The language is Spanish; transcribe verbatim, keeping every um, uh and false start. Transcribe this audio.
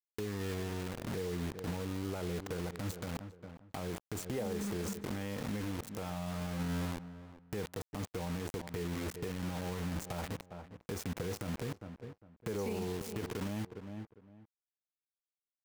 de, de oír como la letra de la canción. A veces sí, a veces me, me gustan ciertas canciones o que dicen o el mensaje es interesante, pero sí, sí. siempre me